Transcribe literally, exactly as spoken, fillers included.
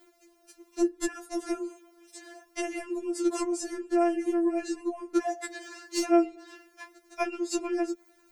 I know somebody has